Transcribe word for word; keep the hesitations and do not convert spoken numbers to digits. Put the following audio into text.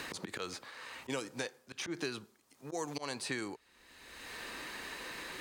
Because, you know, the, the truth is, Ward one and two,